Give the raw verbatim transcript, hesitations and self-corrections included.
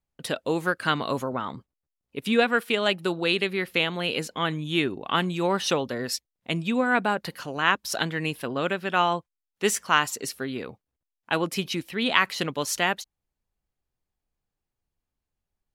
to overcome overwhelm. If you ever feel like the weight of your family is on you, on your shoulders, and you are about to collapse underneath the load of it all, this class is for you. I will teach you three actionable steps